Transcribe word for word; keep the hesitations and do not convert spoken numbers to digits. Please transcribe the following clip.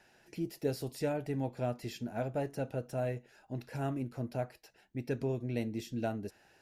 Mitglied der Sozialdemokratischen Arbeiterpartei und kam in Kontakt mit der burgenländischen Landesregierung.